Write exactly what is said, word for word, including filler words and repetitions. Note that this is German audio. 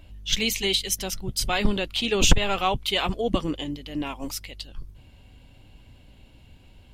Schließlich ist das gut zweihundert Kilo schwere Raubtier am oberen Ende der Nahrungskette.